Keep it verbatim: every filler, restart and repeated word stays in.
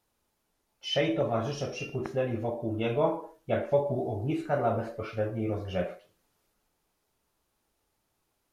"Trzej towarzysze przykucnęli wokół niego, jak wokół ogniska dla bezpośredniej rozgrzewki."